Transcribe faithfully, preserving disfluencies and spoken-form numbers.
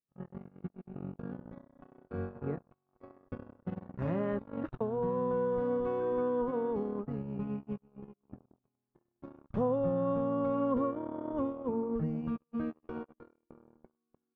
Yeah. And holy, holy,